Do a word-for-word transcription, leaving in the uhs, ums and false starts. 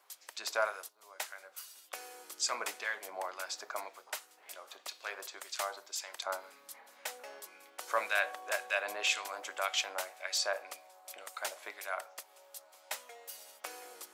just out of the blue, I kind of, somebody dared me more or less to come up with, you know, to, to play the two guitars at the same time. From that, that, that initial introduction, I, I sat and, you know, kind of figured out